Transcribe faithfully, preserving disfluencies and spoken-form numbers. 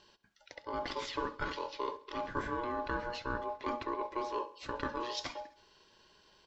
La pression est liée et le volume de vaisseau de plateau de pesée sont enregistrés.